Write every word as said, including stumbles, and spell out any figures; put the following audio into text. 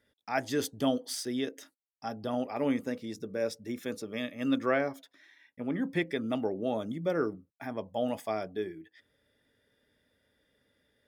I just don't see it. I don't. I don't even think he's the best defensive end in the draft. And when you're picking number one, you better have a bona fide dude.